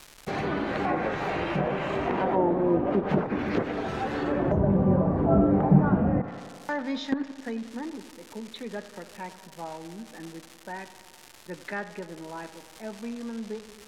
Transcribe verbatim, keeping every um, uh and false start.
Our vision statement is a culture that protects, values, and respects the God-given life of every human being.